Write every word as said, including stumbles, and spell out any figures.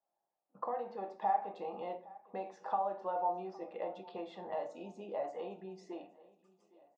According to its packaging, it makes college-level music education as easy as A B C.